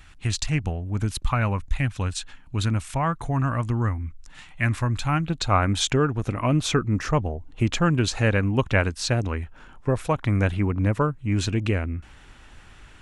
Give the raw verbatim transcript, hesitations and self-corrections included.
His table, with its pile of pamphlets, was in a far corner of the room, and from time to time, stirred with an uncertain trouble, he turned his head and looked at it sadly, reflecting that he would never use it again.